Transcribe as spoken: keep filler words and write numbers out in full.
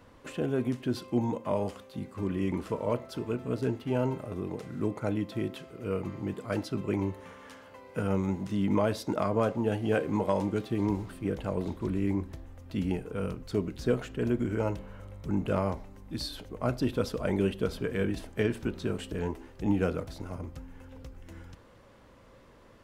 Stelle gibt es, um auch die Kollegen vor Ort zu repräsentieren, also Lokalität äh, mit einzubringen. Ähm, die meisten arbeiten ja hier im Raum Göttingen, viertausend Kollegen, die äh, zur Bezirksstelle gehören. Und da ist, hat sich das so eingerichtet, dass wir elf Bezirksstellen in Niedersachsen haben.